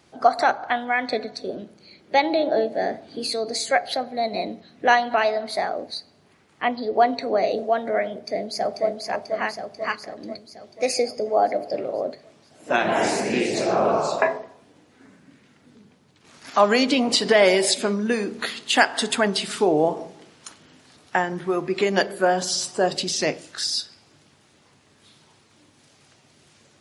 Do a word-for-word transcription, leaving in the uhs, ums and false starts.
He got up and ran to the tomb. Bending over, he saw the strips of linen lying by themselves, and he went away, wondering to himself what himself himself happened. This is the word of the Lord. Thanks be to God. Our reading today is from Luke chapter twenty-four, and we'll begin at verse thirty-six.